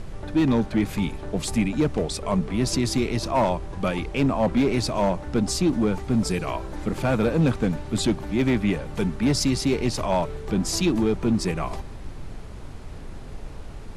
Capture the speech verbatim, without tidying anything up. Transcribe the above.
twee nul twee vier of stuur die e-pos aan b c c s a by n a b s a punt co punt z a. Vir verdere inligting besoek w w w punt b c c s a punt co punt z a.